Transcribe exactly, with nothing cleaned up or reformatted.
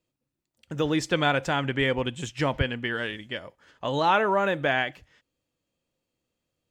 the least amount of time to be able to just jump in and be ready to go. A lot of running back